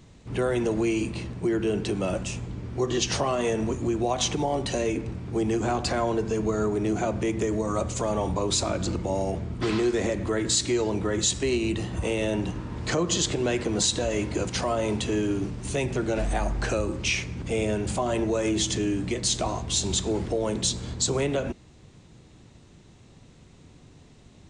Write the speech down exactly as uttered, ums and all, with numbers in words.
During the week, we were doing too much. We're just trying. We, we watched them on tape. We knew how talented they were. We knew how big they were up front on both sides of the ball. We knew they had great skill and great speed. And coaches can make a mistake of trying to think they're going to out-coach and find ways to get stops and score points. So we end up